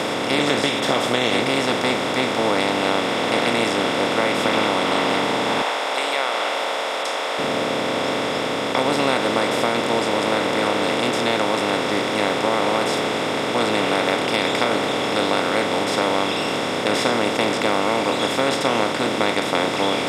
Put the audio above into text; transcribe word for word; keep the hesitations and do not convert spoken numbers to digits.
He's a big tough man. He's a big, big boy, and um, and he's a, a great friend of mine. He, uh, I wasn't allowed to make phone calls. I wasn't allowed to be on the internet. I wasn't allowed to do, you know, bright lights. I wasn't even allowed to have a can of Coke, let alone a Red Bull. So um, there were so many things going wrong. But the first time I could make a phone call,